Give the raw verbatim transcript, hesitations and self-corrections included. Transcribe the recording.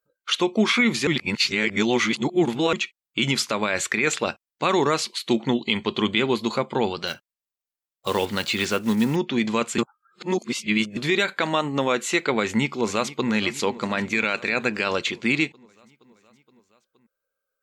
что Куши взяли инчьягило жизнью Урвлач и, не вставая с кресла, пару раз стукнул им по трубе воздухопровода. Ровно через одну минуту и двадцать минут в дверях командного отсека возникло заспанное лицо командира отряда Гала четыре.